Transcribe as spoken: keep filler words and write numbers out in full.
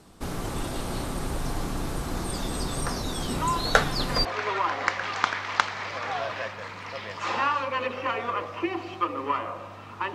Now we're going to show you a kiss from the whale.